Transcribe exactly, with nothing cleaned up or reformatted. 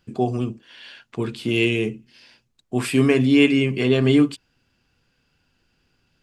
ficou ruim, porque o filme ali, ele, ele é meio